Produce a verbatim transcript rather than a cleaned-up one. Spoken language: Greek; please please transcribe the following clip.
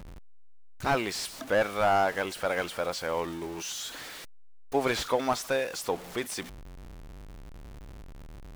Καλησπέρα, καλησπέρα, καλησπέρα σε όλους. Πού βρισκόμαστε? Στο Beachy